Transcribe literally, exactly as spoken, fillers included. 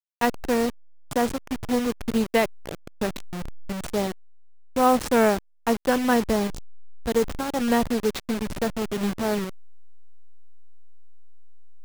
At first, Cecil pretended to be vexed at the question, and said, "Well, sir, I've done my best, but it's not a matter which can be settled in a hurry.